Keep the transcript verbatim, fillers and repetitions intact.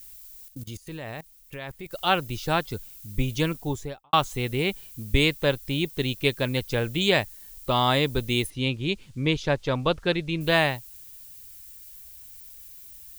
जिसलै ट्रैफिक हर दिशा च बिजन कुसै हादसे दे बेतरतीब तरीके कन्नै चलदी ऐ तां एह् बदेसियें गी म्हेशा चंभत करी दिंदा ऐ।